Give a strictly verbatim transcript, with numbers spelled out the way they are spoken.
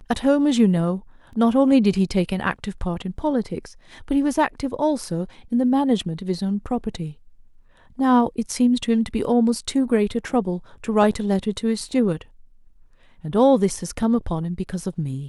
At home, as you know, not only did he take an active part in politics, but he was active also in the management of his own property. Now it seems to him to be almost too great a trouble to write a letter to his steward. And all this has come upon him because of me.